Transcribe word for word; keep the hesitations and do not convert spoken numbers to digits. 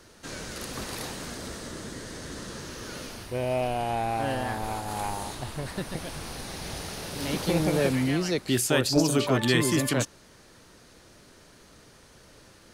Making the music. Писать музыку для систем.